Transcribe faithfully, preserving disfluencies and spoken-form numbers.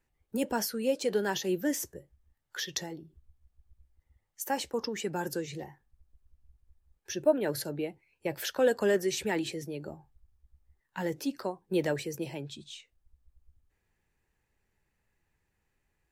Nie pasujecie do naszej wyspy, krzyczeli. Staś poczuł się bardzo źle. Przypomniał sobie, jak w szkole koledzy śmiali się z niego. Ale Tiko nie dał się zniechęcić.